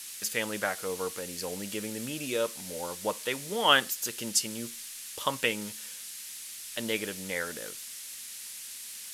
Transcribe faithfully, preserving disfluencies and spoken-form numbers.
his family back over, but he's only giving the media more of what they want to continue pumping a negative narrative.